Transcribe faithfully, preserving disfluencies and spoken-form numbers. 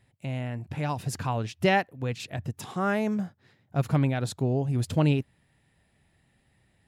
and pay off his college debt, which at the time of coming out of school, he was twenty-eight.